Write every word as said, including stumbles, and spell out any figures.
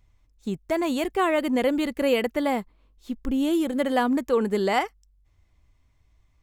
இத்தன இயற்கை அழகு நிரம்பியிருக்கற இடத்துல, இப்படியே இருந்துடலாம்னு தோணுதுல்ல...